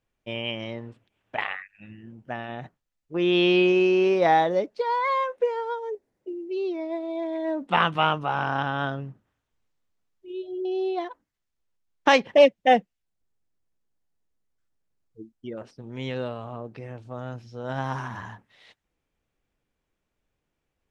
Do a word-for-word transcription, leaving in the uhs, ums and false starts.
And bam, bam. We are the champions in the air. Bam, bam, bam. We are- ¡Ay! ¡Eh! ¡Eh! Dios mío, ¿qué pasa?